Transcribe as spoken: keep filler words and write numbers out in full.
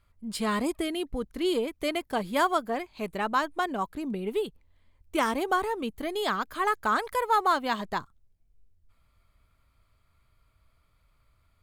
જ્યારે તેની પુત્રીએ તેને કહ્યા વગર હૈદરાબાદમાં નોકરી મેળવી ત્યારે મારા મિત્રની આંખ આડા કાન કરવામાં આવ્યા હતા.